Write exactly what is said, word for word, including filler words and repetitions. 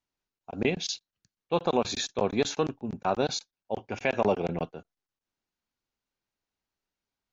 A més, totes les històries són contades al Cafè de la Granota.